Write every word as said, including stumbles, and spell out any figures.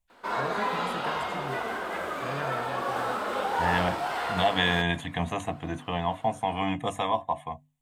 Ouais, exactement, c'était un studio. Ouais, ouais, ouais, ouais. Et ouais. Non, mais les trucs comme ça, ça peut détruire une enfance, on veut même pas savoir parfois.